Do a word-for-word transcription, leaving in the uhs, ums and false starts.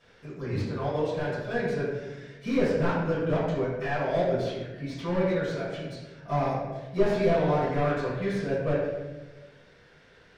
at least, and all those kinds of things. And he has not lived up to it at all this year. He's throwing interceptions. Uh, yes, he had a lot of yards, like you said, but